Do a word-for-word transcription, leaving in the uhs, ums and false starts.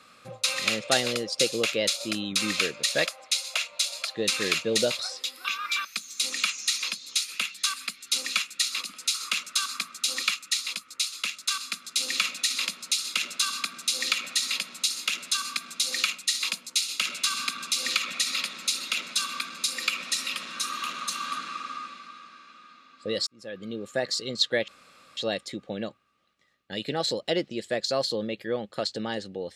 And finally, let's take a look at the reverb effect. It's good for build-ups. So yes, these are the new effects in Scratch Live two point oh. Now you can also edit the effects also and make your own customizable